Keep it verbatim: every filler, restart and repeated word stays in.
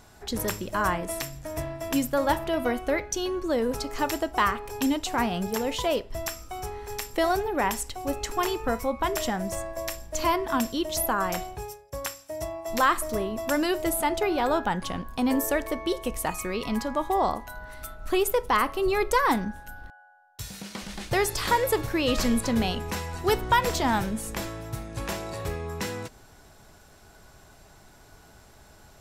of the eyes. Use the leftover thirteen blue to cover the back in a triangular shape. Fill in the rest with twenty purple bunchums, ten on each side. Lastly, remove the center yellow bunchum and insert the beak accessory into the hole. Place it back and you're done! There's tons of creations to make with bunchums!